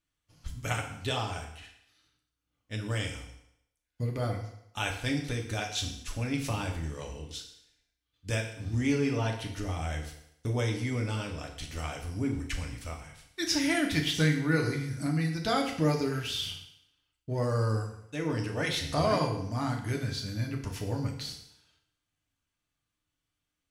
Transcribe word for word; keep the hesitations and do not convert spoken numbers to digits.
about Dodge and Ram. What about them? I think they've got some twenty-five-year-olds that really like to drive the way you and I like to drive when we were twenty-five. It's a heritage thing, really. I mean, the Dodge brothers were... They were into racing. Oh, right? My goodness, and into performance.